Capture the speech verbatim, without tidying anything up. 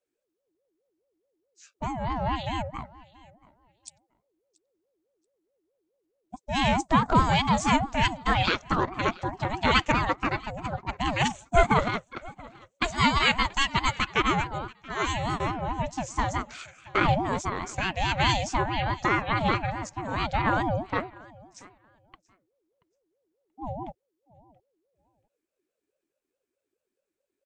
Está como inocente. Es una granata con esta cara. Ay, muy chistosa. Ay, no se vive y sobrebotar las lágrimas que no he llorado nunca.